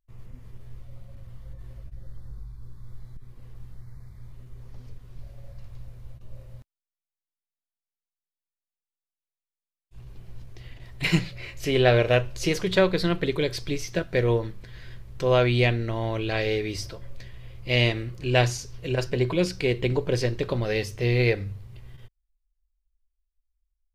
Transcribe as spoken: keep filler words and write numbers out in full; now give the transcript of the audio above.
Sí, la verdad, sí he escuchado que es una película explícita, pero todavía no la he visto. Em, las, las películas que tengo presente como de este